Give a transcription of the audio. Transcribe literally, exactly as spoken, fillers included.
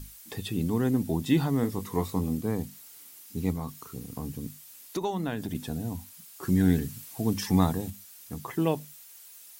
대체 이 노래는 뭐지? 하면서 들었었는데 이게 막 그런 좀 뜨거운 날들 있잖아요. 금요일 혹은 주말에 그냥 클럽